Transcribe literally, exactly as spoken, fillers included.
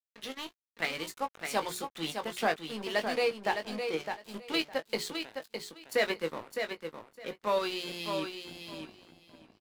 Periscope, siamo su Twitter, siamo cioè su quindi Twitter, la diretta, la diretta in su Twitter e su Twitter e su se avete voglia, se avete voglia. E poi, e poi